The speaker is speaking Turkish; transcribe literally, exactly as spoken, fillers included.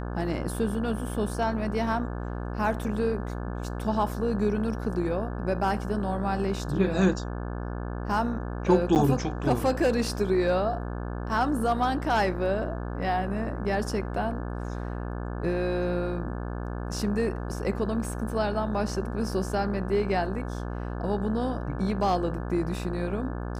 Hani sözün özü sosyal medya hem her türlü tuhaflığı görünür kılıyor ve belki de normalleştiriyor. Evet. Hem çok doğru, kafa, çok doğru. kafa karıştırıyor. Hem zaman kaybı. Yani gerçekten e, şimdi ekonomik sıkıntılardan başladık ve sosyal medyaya geldik. Ama bunu iyi bağladık diye düşünüyorum.